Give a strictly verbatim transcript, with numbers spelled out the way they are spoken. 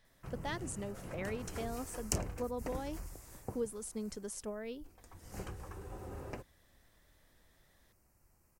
"But that is no fairy tale," said the little boy, who was listening to the story.